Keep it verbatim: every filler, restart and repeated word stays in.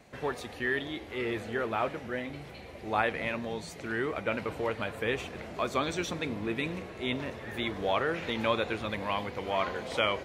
Airport security is you're allowed to bring live animals through. I've done it before with my fish. As long as there's something living in the water, they know that there's nothing wrong with the water. So